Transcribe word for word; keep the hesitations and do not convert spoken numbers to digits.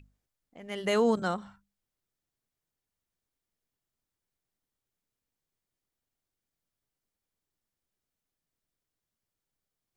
En el de uno.